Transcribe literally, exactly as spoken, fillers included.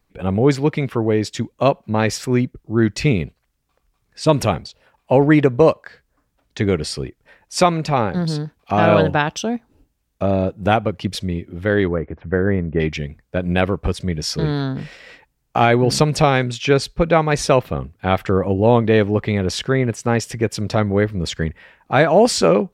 and I'm always looking for ways to up my sleep routine. Sometimes I'll read a book to go to sleep. Sometimes mm-hmm. I'll... Oh, The Bachelor? Uh, that book keeps me very awake. It's very engaging. That never puts me to sleep. Mm. I will sometimes just put down my cell phone. After a long day of looking at a screen, it's nice to get some time away from the screen. I also